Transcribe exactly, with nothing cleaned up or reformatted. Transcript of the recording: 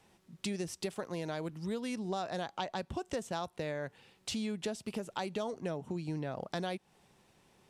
do this differently. And I would really love, and I, I put this out there to you just because I don't know who you know. And I